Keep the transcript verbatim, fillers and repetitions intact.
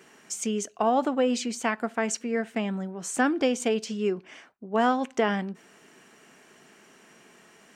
sees all the ways you sacrifice for your family will someday say to you, "Well done."